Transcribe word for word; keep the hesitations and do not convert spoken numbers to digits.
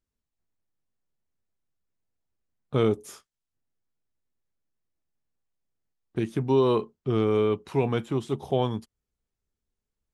Evet. Peki bu e, Prometheus ile Covenant